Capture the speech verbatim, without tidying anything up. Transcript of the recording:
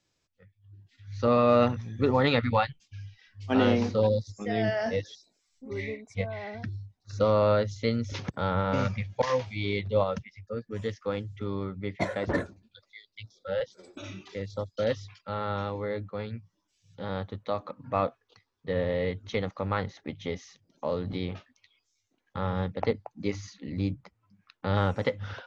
So, good morning, everyone. Morning. Uh, so, morning. Morning. Yeah. So, since uh, before we do our physicals, we're just going to brief you guys with a few things first. Okay, so first, uh, we're going uh, to talk about the chain of commands, which is all the uh, this lead, uh,